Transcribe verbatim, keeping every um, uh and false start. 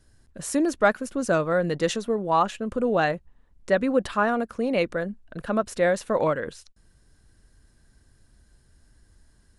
As soon as breakfast was over and the dishes were washed and put away, Debbie would tie on a clean apron and come upstairs for orders.